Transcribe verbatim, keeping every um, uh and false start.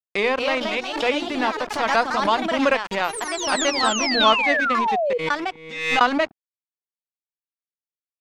Airline ਨੇ ਕਈ ਦਿਨਾਂ ਤੱਕ ਸਾਡਾ ਸਾਮਾਨ ਗੁੰਮ ਰੱਖਿਆ ਅਤੇ ਸਾਨੂੰ ਮੁਆਵਜ਼ੇ ਵੀ ਨਹੀਂ ਦਿੱਤੇ। ਨਾਲ ਮੈਂ